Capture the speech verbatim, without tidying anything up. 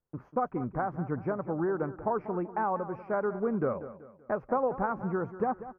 stucking passenger Jennifer Reardon partially out of a shattered window. As fellow passengers death